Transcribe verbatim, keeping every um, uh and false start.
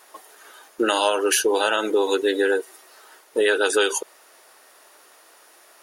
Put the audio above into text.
ناهار رو شوهرم به عهده گرفت و یه غذای خودش